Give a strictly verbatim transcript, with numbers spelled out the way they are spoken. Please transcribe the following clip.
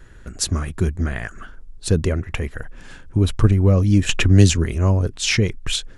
"My good man," said the undertaker, who was pretty well used to misery in all its shapes.